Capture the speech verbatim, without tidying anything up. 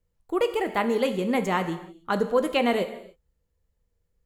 குடிக்கிற தண்ணில என்ன ஜாதி? அது பொது கிணறு.